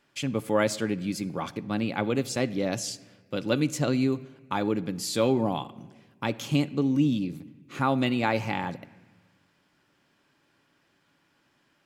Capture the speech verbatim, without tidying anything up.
before I started using Rocket Money, I would have said yes, but let me tell you, I would have been so wrong. I can't believe how many I had